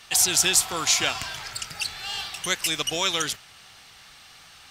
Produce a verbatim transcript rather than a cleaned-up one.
This is his first shot. Quickly, the Boilers